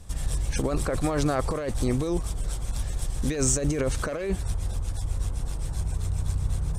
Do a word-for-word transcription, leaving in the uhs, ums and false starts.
чтобы он как можно аккуратнее был, без задиров коры.